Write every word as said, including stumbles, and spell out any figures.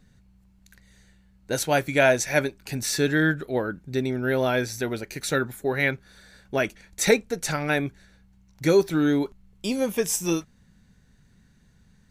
That's why if you guys haven't considered or didn't even realize there was a Kickstarter beforehand, like, take the time, go through, even if it's the